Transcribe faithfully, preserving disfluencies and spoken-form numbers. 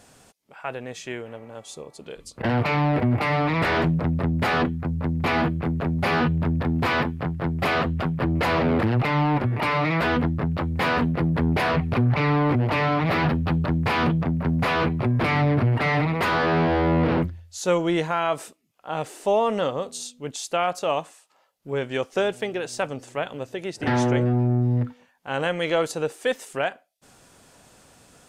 had an issue and have now sorted it. So we have uh, four notes which start off with your third finger at seventh fret on the thickest E string, and then we go to the fifth fret